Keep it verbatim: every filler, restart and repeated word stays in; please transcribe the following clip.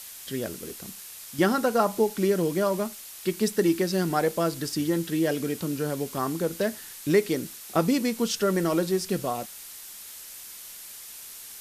Tree algorithm. यहाँ तक आपको क्लियर हो गया होगा कि किस तरीके से हमारे पास डिसीजन ट्री एल्गोरिथम जो है वो काम करता है। लेकिन अभी भी कुछ टर्मिनोलॉजीज के बाद